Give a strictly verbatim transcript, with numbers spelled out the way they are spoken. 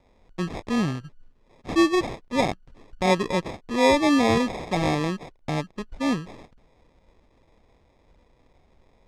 Instead, she was struck by the extraordinary silence of the place.